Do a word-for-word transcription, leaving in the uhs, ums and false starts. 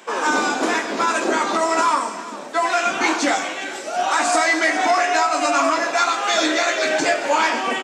Back about the drop going on. Don't let them beat you. I saw you make forty dollars on a hundred dollar bill. You got a good tip, boy.